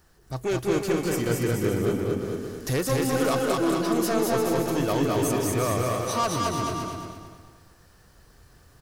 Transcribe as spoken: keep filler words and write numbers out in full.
박근혜 대통령 캠프에서 일하시는 대선을 앞두고 항상 어떤 것들이 나오는 나오는 가 화합입니다.